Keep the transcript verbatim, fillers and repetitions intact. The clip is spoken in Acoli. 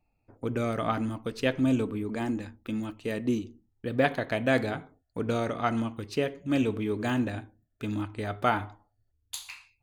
odoro ot moko cek me lobo Uganda pi mwaka adi. Rebecca Kadaga odoro ot moko cek me lobo Uganda pi mwaka apar.